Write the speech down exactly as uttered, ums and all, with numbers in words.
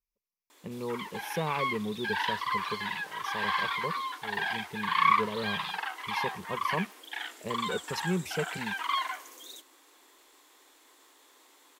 إنه الساعة اللي موجودة في شاشة الطفل صارت أكبر، ويمكن نقول عليها بشكل أضخم. التصميم بشكل